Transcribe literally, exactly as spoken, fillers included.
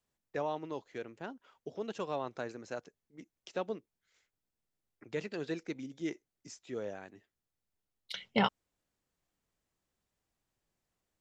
devamını okuyorum falan. O konuda çok avantajlı mesela. Bir kitabın gerçekten özellikle bilgi istiyor yani. Ya